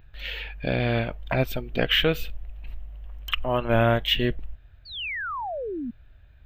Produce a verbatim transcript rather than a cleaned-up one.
uh, add some textures on the chip.